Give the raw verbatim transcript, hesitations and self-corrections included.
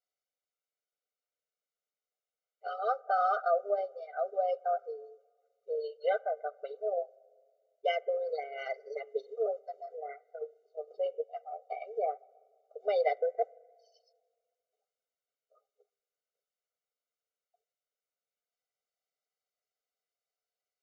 Có, có, ở quê nhà ở quê tôi thì thì rất là gần biển luôn. Cha tôi là làm biển luôn cho nên là thường thường xuyên được ăn hải sản và cũng may là tôi thích.